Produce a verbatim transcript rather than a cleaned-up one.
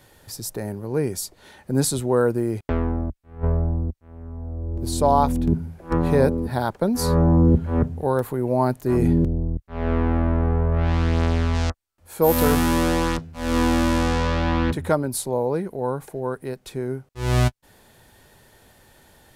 Sustained release. And this is where the, the soft hit happens, or if we want the filter to come in slowly, or for it to